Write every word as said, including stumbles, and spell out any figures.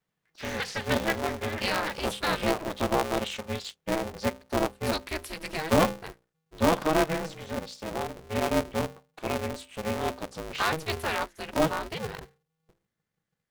Ya İsmail otobanları şu hiç beğenecek tarafı yok. Çok kötüydü gerçekten. Doğu Karadeniz güzel işte. Ben bir ara Doğu Karadeniz turuna katılmıştım. Artvin tarafları falan değil mi?